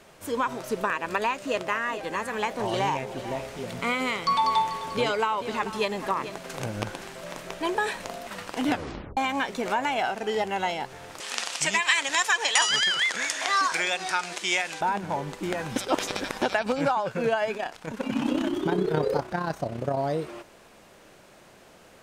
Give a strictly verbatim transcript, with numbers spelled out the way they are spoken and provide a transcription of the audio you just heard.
ซื้อมาหกสิบบาทอะมาแลกเทียนได้เดี๋ยวน่าจะมาแลกตรงนี้แหละจุดแลกเทียนอ่าเดี๋ยวเราไปทำเทียนหนึ่งก่อนนั่นปะแดงอะเขียนว่าอะไรอะเรือนอะไรอะฉันนั่งอ่านให้แม่ฟังเห็นแล้วเรือนทำเทียนบ้านหอมเทียนแต่เพิ่งรอเอือเองอะมันเอาปากกาสองร้อย